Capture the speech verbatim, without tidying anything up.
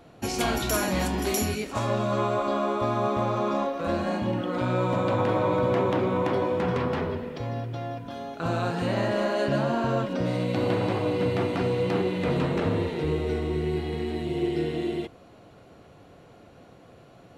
Sunshine in the open road ahead of me.